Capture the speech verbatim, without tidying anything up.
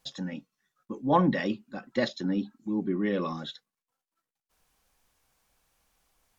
destiny, but one day that destiny will be realized.